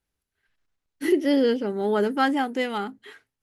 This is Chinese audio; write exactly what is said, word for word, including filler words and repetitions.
这是什么？我的方向对吗？